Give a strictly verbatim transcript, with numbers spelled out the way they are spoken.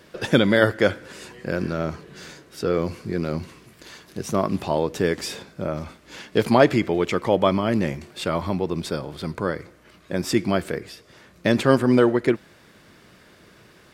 in America. And uh, so, you know, it's not in politics. Uh, if my people, which are called by my name, shall humble themselves and pray and seek my face and turn from their wicked